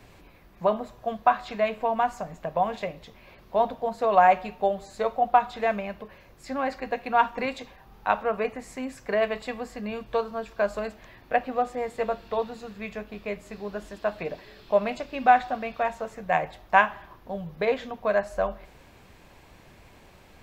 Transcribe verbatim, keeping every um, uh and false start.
Vamos compartilhar informações, tá bom, gente? Conto com o seu like, com o seu compartilhamento. Se não é inscrito aqui no Artrite, aproveita e se inscreve, ativa o sininho, todas as notificações, para que você receba todos os vídeos aqui, que é de segunda a sexta-feira. Comente aqui embaixo também qual é a sua cidade, tá? Um beijo no coração.